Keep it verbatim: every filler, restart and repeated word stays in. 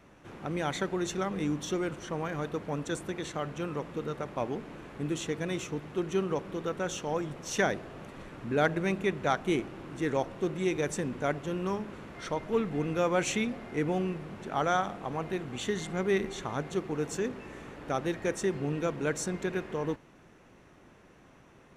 আমি আশা করেছিলাম এই উৎসবের সময় হয়তো পঞ্চাশ থেকে ষাট জন রক্তদাতা পাবো, কিন্তু সেখানেই সত্তর জন রক্তদাতা স্ব ইচ্ছায় ব্লাড ব্যাংকের ডাকে যে রক্ত দিয়ে গেছেন, তার জন্য সকল বনগাঁবাসী এবং যারা আমাদের বিশেষভাবে সাহায্য করেছে তাদের কাছে বনগাঁ ব্লাড সেন্টারের তরফ